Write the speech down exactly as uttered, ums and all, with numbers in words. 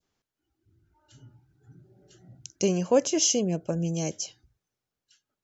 ты не хочешь имя поменять